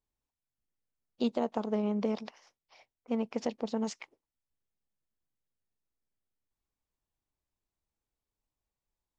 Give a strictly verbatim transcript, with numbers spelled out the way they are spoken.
y tratar de venderlas. Tiene que ser personas que,